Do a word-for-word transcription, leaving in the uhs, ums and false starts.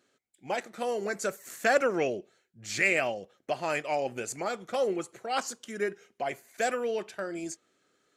Michael Cohen went to federal jail behind all of this. Michael Cohen was prosecuted by federal attorneys